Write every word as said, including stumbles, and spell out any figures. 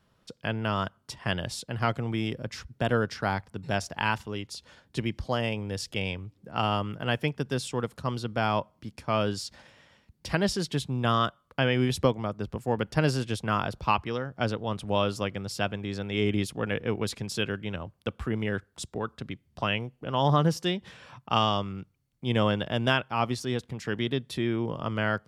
and not tennis? And how can we att- better attract the best athletes to be playing this game? Um, and I think that this sort of comes about because tennis is just not, I mean, we've spoken about this before, but tennis is just not as popular as it once was, like in the seventies and the eighties, when it, it was considered, you know, the premier sport to be playing, in all honesty. Um, you know, and, and that obviously has contributed to America,